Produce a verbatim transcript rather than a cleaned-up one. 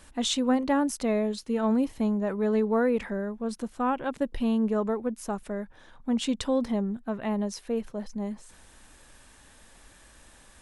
As she went downstairs, the only thing that really worried her was the thought of the pain Gilbert would suffer when she told him of Anna's faithlessness.